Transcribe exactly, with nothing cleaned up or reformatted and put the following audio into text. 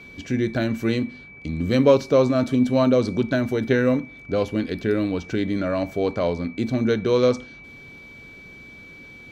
three-day time frame. In November two thousand twenty-one, that was a good time for Ethereum. That was when Ethereum was trading around four thousand eight hundred dollars.